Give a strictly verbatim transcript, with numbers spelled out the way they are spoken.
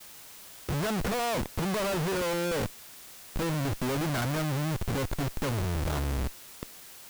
부장터 분발하세요. 여기 남양주 지역 출정입니다.